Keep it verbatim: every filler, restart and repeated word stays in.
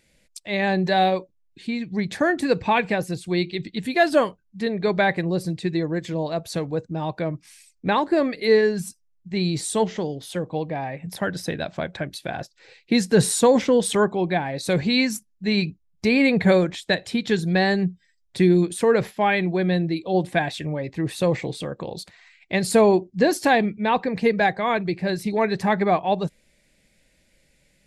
And uh, he returned to the podcast this week. If if you guys don't didn't go back and listen to the original episode with Malcolm, Malcolm is the social circle guy. It's hard to say that five times fast. He's the social circle guy. So he's the dating coach that teaches men to sort of find women the old-fashioned way through social circles. And so this time Malcolm came back on because he wanted to talk about all the